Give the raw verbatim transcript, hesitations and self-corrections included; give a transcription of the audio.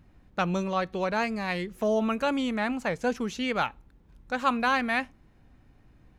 แต่มึงลอยตัวได้ไงโฟมมันก็มีแม้มึงใส่เสื้อชูชีพอ่ะก็ทำได้ไหม